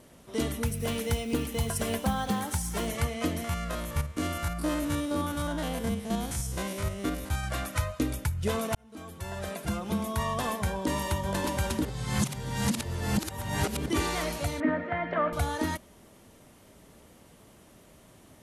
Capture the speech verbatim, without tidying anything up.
Te fuiste y de mí te separaste, conmigo no me dejaste, llorando por tu amor. Dime qué me has hecho para